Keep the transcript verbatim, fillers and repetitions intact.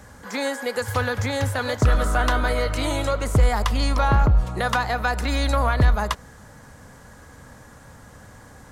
Dreams, niggas full of dreams. I'm the chairman, son of my Yadin. No be say I give up. Never ever green, no I never.